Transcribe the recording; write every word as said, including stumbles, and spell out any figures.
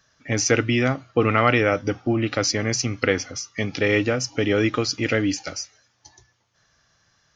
Es servida por una variedad de publicaciones impresas, entre ellas periódicos y revistas.